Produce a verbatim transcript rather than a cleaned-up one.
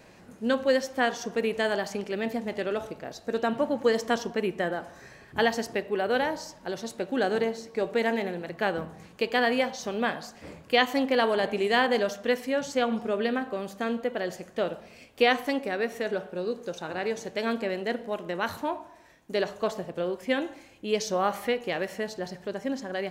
no puede estar supeditada a las inclemencias meteorológicas, pero tampoco puede estar supeditada a las especuladoras, a los especuladores que operan en el mercado, que cada día son más, que hacen que la volatilidad de los precios sea un problema constante para el sector, que hacen que a veces los productos agrarios se tengan que vender por debajo de los costes de producción, y eso hace que a veces las explotaciones agrarias